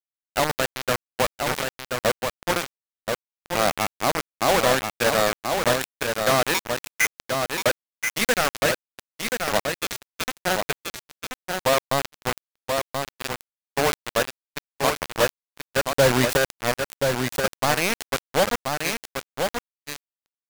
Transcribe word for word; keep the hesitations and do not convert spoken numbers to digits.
element of what element of what what uh, I, I would I would argue that uh, I would argue that uh, God is like God is, but even our life, even our life, well, well, well, well, well, we said, we said, finance, what finance, what